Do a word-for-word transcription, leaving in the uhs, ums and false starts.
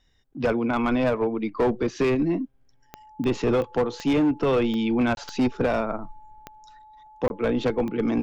de alguna manera rubricó U P C N, de ese dos por ciento y una cifra por planilla complementaria